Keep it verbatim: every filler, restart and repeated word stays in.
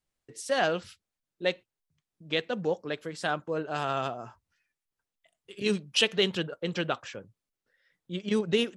itself, like get a book, like for example, uh, you check the intro- introduction. You, you they